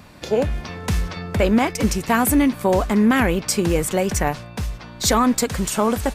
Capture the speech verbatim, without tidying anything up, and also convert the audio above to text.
Okay. They met in two thousand four and married two years later. Sean took control of the